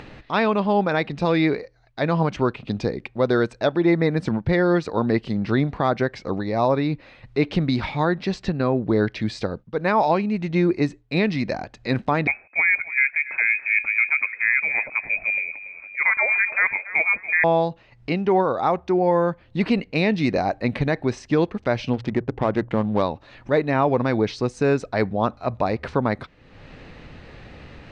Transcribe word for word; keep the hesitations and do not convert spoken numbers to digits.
I own a home, and I can tell you, I know how much work it can take. Whether it's everyday maintenance and repairs or making dream projects a reality, it can be hard just to know where to start. But now all you need to do is Angie that and find all indoor or outdoor. You can Angie that and connect with skilled professionals to get the project done well. Right now, one of my wish lists is I want a bike for my car.